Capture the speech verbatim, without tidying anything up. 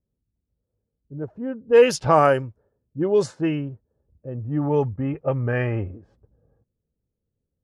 In a few days' time, you will see, and you will be amazed.